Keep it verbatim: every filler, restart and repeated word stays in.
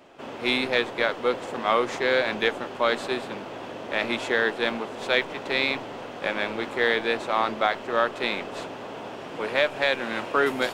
He has got books from OSHA and different places, and, and he shares them with the safety team, and then we carry this on back to our teams. We have had an improvement